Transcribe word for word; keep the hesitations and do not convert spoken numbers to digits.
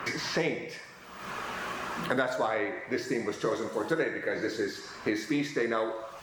saint. And that's why this theme was chosen for today, because this is his feast day. Now,